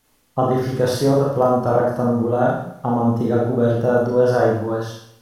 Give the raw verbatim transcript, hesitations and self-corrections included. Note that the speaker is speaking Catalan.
Edificació de planta rectangular amb antiga coberta a dues aigües.